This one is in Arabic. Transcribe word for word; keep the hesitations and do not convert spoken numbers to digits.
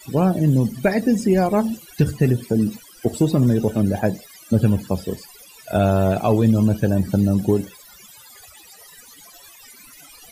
وإنه بعد الزيارة تختلف، وخصوصا لما يروحون لحد مثل متخصص أو إنه مثلا خلنا نقول